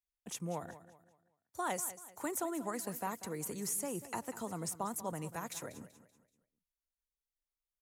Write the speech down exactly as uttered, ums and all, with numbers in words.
much more. Plus, Quince only works with factories that use safe, ethical, and responsible manufacturing.